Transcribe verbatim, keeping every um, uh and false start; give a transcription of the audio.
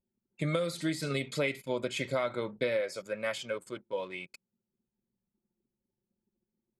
He most recently played for the Chicago Bears of the National Football League.